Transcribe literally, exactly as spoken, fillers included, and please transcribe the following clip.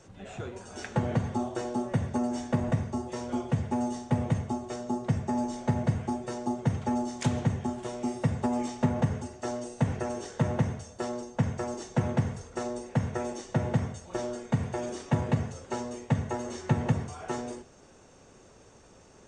Let me show you.